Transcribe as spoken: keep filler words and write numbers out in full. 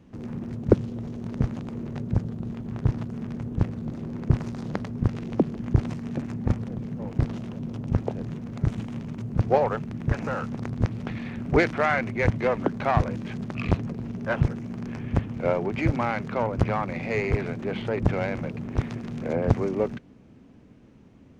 Walter. Yes, sir. We're trying to get Governor College. Yes, sir. Uh, would you mind calling Johnny Hayes and just say to him that uh, we looked